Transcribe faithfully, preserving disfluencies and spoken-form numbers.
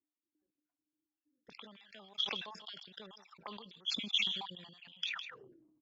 Кроме того, что болтать и говорить о погоде, больше ничего не надо.